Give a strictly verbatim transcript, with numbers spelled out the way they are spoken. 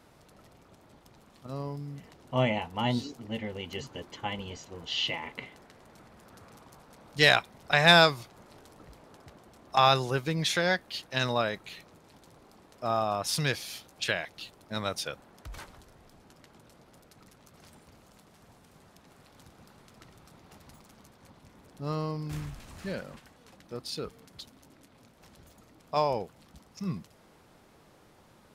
Um. Oh yeah, mine's literally just the tiniest little shack. Yeah, I have a living shack and like uh smith shack, and that's it. Um, yeah, that's it. Oh, hmm.